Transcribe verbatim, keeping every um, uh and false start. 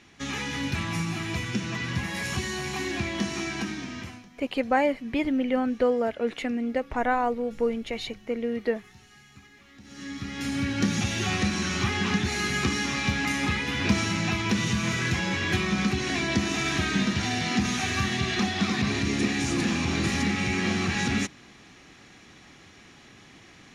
Текебаев бир миллион доллар өлчөмүндө пара алуу боюнча шектелүүдө.